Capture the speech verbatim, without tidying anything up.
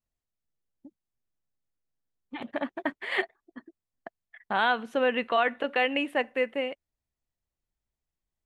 हाँ, उस समय रिकॉर्ड तो कर नहीं सकते थे।